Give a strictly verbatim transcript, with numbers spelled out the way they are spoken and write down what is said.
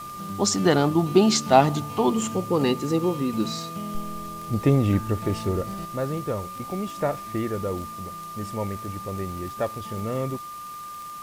considerando o bem-estar de todos os componentes envolvidos. Entendi, professora. Mas então, e como está a feira da U F B A nesse momento de pandemia? Está funcionando?